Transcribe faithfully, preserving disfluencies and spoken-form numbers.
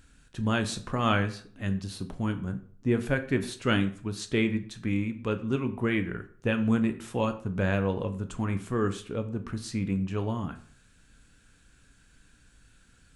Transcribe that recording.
To my surprise and disappointment, the effective strength was stated to be but little greater than when it fought the battle of the twenty-first of the preceding July.